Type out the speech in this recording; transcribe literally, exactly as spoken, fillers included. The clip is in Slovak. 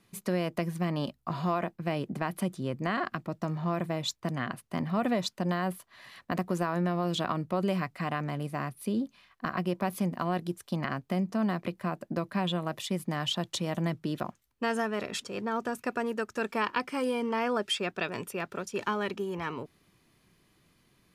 Existuje tzv. HORVEJ dvadsaťjeden a potom HORVEJ štrnásť. Ten HORVEJ štrnásť má takú zaujímavosť, že on podlieha karamelizácii a ak je pacient alergický na tento, napríklad dokáže lepšie znášať čierne pivo. Na záver ešte jedna otázka, pani doktorka. Aká je najlepšia prevencia proti alergii na múk?